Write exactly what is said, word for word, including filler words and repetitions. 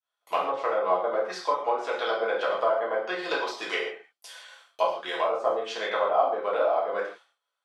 මනෝජ් අගමැති ස්කොට් මොරිසන්ට ලැබෙන ජනතා කැමැත්ත ඉහළ ගොස් තිබේ. පසුගිය වර සමීක්ෂණයට වඩා මෙවර අගමැති